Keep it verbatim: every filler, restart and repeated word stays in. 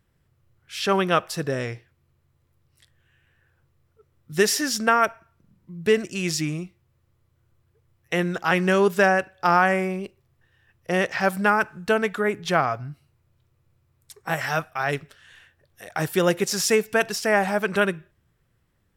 showing up today. This has not been easy, and I know that I have not done a great job. I have I I feel like it's a safe bet to say I haven't done a